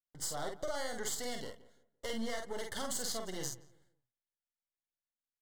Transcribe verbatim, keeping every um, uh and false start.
side, but I understand it. And yet, when it comes to something as